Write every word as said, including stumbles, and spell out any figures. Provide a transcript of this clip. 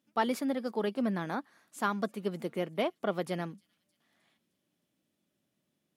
പലിശ നിരക്ക് കുറയ്ക്കുമെന്നാണ് സാമ്പത്തിക വിദഗ്ധരുടെ പ്രവചനം.